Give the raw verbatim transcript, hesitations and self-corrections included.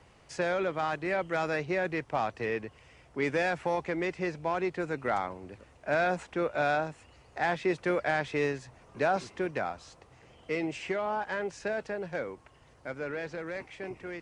Soul of our dear brother here departed, we therefore commit his body to the ground, earth to earth, ashes to ashes, dust to dust, in sure and certain hope of the resurrection to